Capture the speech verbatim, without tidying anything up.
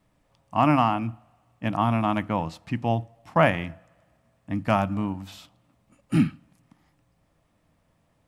On and on, and on and on it goes. People pray, and God moves.